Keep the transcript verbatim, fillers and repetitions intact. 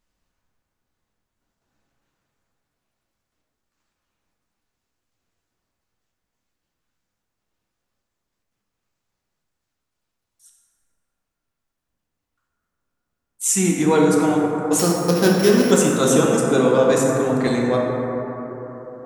Sí, igual es como, o sea, entiendo las situaciones, pero a veces como que el lenguaje